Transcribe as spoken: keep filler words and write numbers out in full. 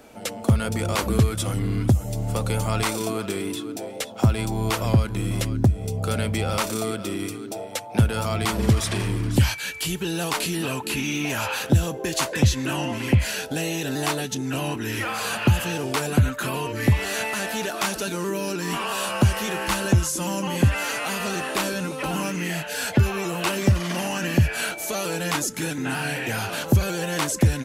Gonna be a good time. Fucking Hollywood days, Hollywood all day. Gonna be a good day. Another Hollywood stage. Yeah, keep it low key, low key. Yeah. Little bitch, I think she know me. Lay it and let like Ginobili. I feel the way like I'm Kobe. I keep the ice like a rollie. I keep the pellets on me. I feel it diving upon me. Baby, gon' wake in the morning. Fuck it and it's good night. Yeah, fuck it and it's good night.